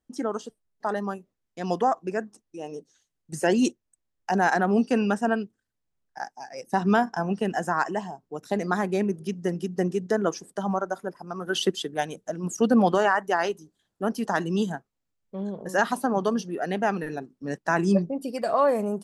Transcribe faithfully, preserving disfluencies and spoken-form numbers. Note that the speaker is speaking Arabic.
انت لو رشت عليه ميه، يعني الموضوع بجد يعني بزعيق. انا انا ممكن مثلا أ- أ- فاهمه، انا ممكن ازعق لها واتخانق معاها جامد جدا جدا جدا لو شفتها مره داخله الحمام من غير شبشب. يعني المفروض الموضوع يعدي عادي لو انت بتعلميها. بس امم انا حاسه الموضوع مش بيبقى نابع من ال- من بس التعليم. انت كده اه يعني انت